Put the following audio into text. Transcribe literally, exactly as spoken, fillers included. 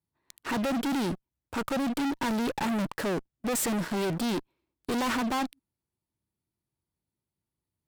हादोरगिरि फखरुद्दीन आली आहमेदखौ बोसोन होयो दि एलाहाबाद